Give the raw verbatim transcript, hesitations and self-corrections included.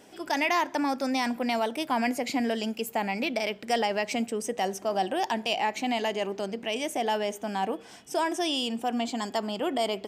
మీకు కన్నడ అర్థమవుతుంది అనుకునే వాళ్ళకి కామెంట్ సెక్షన్లో లింక్ ఇస్తానండి. డైరెక్ట్గా లైవ్ యాక్షన్ చూసి తెలుసుకోగలరు. అంటే యాక్షన్ ఎలా జరుగుతుంది, ప్రైజెస్ ఎలా వేస్తున్నారు, సో అండ్ సో ఈ ఇన్ఫర్మేషన్ అంతా మీరు డైరెక్ట్